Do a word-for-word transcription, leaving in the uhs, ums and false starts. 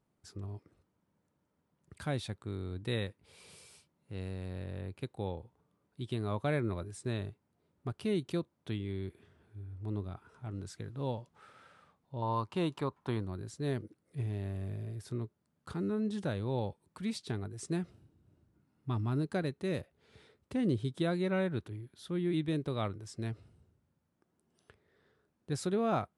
その解釈で、えー、結構意見が分かれるのがですね、まあ、軽挙というものがあるんですけれど、軽挙というのはですね、えー、その患難時代をクリスチャンがですね、まあ、免れて天に引き上げられるという、そういうイベントがあるんですね。でそれは